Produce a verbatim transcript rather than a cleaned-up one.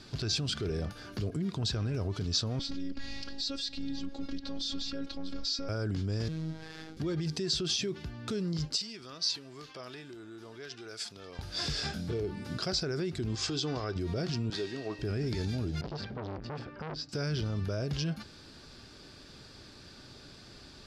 orientations scolaires, dont une concernait la reconnaissance des soft skills ou compétences sociales transversales, humaines, ou habiletés socio-cognitives, hein, si on veut parler le, le langage de l'A F N O R. Euh, grâce à la veille que nous faisons à Radio Badge, nous avions repéré également le dispositif Un stage, un badge,